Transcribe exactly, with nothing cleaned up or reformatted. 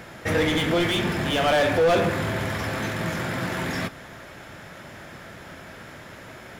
इस तरीके की कोई भी, ये हमारा एल्कोहल